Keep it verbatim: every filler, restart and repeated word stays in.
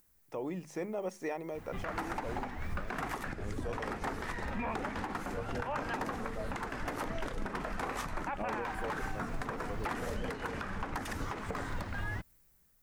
طويل سنة بس يعني ما يتقالش عليه طويل يعني بس هو طويل سنة.